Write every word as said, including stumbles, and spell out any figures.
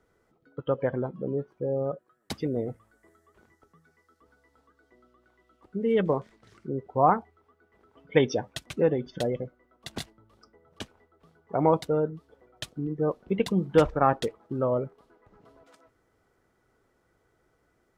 Utopia Club este cine e? Unde e, bă? Încoa? Aici. De aici, fraiere. Am o să... Uite cum dă, frate. Lol.